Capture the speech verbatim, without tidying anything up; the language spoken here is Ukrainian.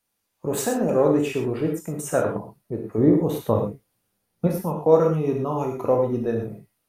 «Русини родичі лужицьким сербам», – відповів Остой. «Ми смо кореню єдного й крови єдиної.